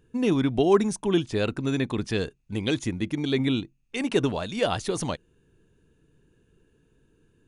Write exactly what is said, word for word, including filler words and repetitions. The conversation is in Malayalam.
എന്നെ ഒരു ബോർഡിംഗ് സ്കൂളിൽ ചേർക്കുന്നതിനെക്കുറിച്ച് നിങ്ങൾ ചിന്തിക്കുന്നില്ലെങ്കിൽ എനിക്കത് വലിയ ആശ്വാസമായി.